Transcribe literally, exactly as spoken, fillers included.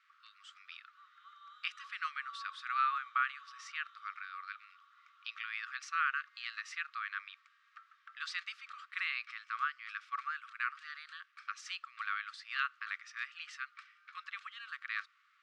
o un zumbido. Este fenómeno se ha observado en varios desiertos alrededor del mundo, incluidos el Sahara y el desierto de Namib. Los científicos creen que el tamaño y la forma de los granos de arena, así como la velocidad a la que se deslizan, contribuyen a la creación